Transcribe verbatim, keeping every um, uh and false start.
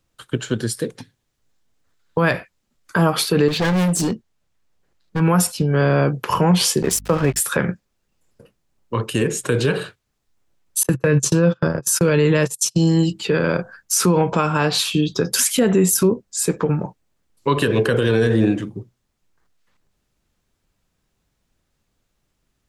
que tu veux tester? Ouais. Alors, je te l'ai jamais dit, mais moi, ce qui me branche, c'est les sports extrêmes. Ok, c'est-à-dire? C'est-à-dire euh, saut à l'élastique, euh, saut en parachute, tout ce qui a des sauts, c'est pour moi. Ok, donc adrénaline du coup.